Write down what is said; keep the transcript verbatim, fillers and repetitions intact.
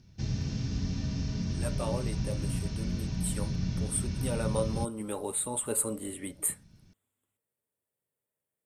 La parole est à Monsieur Dominique Tian, pour soutenir l'amendement numéro cent soixante-dix-huit.